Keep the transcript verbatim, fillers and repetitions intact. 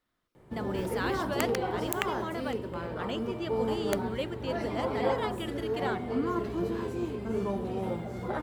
நம்முடைய சாஸ்வத் அறிவாளி மாணவன். அனைத்து இந்திய பொறியியல் நுழைவுத் தேர்வுல நல்ல ரேங்க் எடுத்திருக்கிறான்.